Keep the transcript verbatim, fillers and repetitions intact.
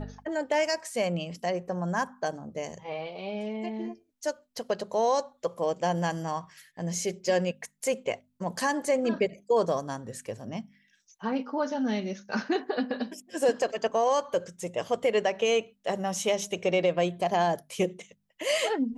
あの大学生にふたりともなったので、へちょ、ちょこちょこっとこう旦那の、あの出張にくっついて、もう完全に別行動なんですけどね。最高じゃないですか。そうちょこちょこっとくっついて、ホテルだけあのシェアしてくれればいいからって言って。